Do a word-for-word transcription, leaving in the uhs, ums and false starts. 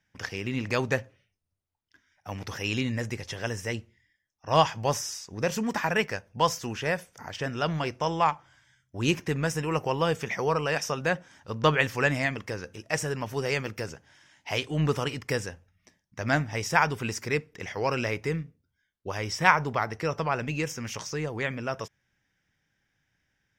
متخيلين الجوده او متخيلين الناس دي كانت شغاله ازاي؟ راح بص، وده رسوم متحركه، بص وشاف عشان لما يطلع ويكتب مثلا يقول لك والله في الحوار اللي هيحصل ده الضبع الفلاني هيعمل كذا، الاسد المفروض هيعمل كذا، هيقوم بطريقه كذا، تمام؟ هيساعده في السكريبت الحوار اللي هيتم، وهيساعده بعد كده طبعا لما يجي يرسم الشخصيه ويعمل لها تص...